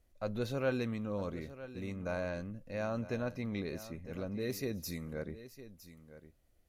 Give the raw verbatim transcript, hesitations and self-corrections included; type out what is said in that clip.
Ha due sorelle minori, Linda e Anne, e ha antenati inglesi, irlandesi e zingari.